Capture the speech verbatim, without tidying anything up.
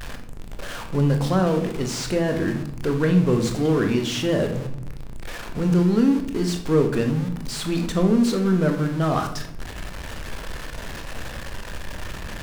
When the cloud is scattered, the rainbow's glory is shed. When the lute is broken, sweet tones are remembered not.